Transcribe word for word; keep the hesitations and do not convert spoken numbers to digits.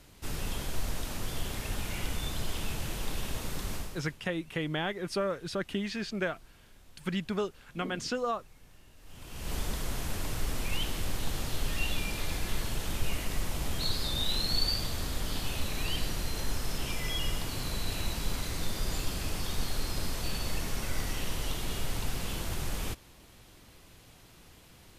Altså, kan I, kan I mærke, at så, så er Casey sådan der... Fordi du ved, når man sidder...